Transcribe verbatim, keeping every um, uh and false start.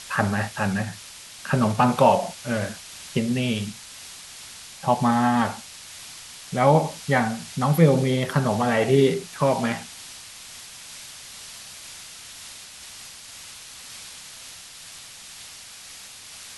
ทันไหมทันไหมขนมปังกรอบเออกินนี่ชอบมากแล้วอย่างน้องฟิลมีขนมอะไรที่ชอบไหม